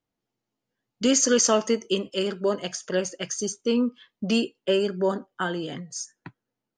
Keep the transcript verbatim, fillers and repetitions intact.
This resulted in Airborne Express exiting the Airborne Alliance.